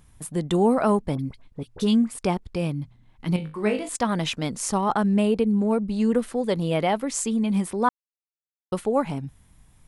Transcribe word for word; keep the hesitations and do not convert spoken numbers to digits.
As the door opened, the king stepped in, and in great astonishment saw a maiden more beautiful than he had ever seen in his life before him.